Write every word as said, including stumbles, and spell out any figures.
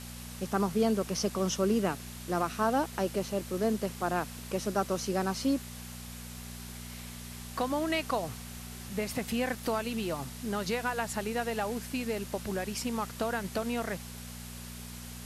estamos viendo que se consolida la bajada, hay que ser prudentes para que esos datos sigan así. Como un eco de este cierto alivio, nos llega la salida de la U C I del popularísimo actor Antonio Resines.